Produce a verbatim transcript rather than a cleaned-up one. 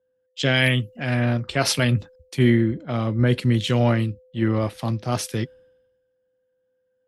Jane and Kathleen, to uh, make me join your fantastic